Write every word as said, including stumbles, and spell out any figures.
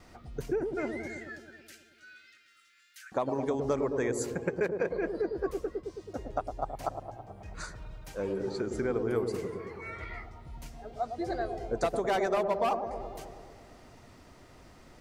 কামরুলকে উদ্ধার করতে গেছে সিরিয়াল বুঝে উঠছে চাচুকে আগে দাও পাপা